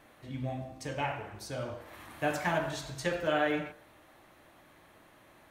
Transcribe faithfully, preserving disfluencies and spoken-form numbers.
you won't tip backward. So that's kind of just a tip that I